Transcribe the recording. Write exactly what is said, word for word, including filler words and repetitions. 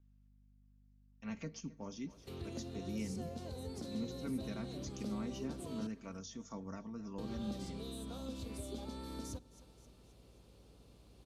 En aquest supòsit, l'expedient no es tramitarà fins que no hi haja una declaració favorable de l'òrgan de llei.